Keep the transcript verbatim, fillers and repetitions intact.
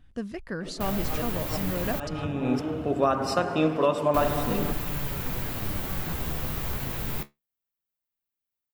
The vicar saw his troubles and rode up to him. Povoado de Sapinho, próximo a Lajes Negras.